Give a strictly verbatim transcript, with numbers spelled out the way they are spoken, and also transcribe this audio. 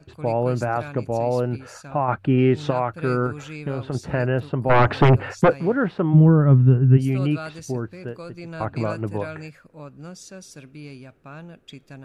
Baseball and basketball and hockey, soccer, you know, some tennis, some boxing. But what are some more of the, the unique sports that, that you talk about in the book?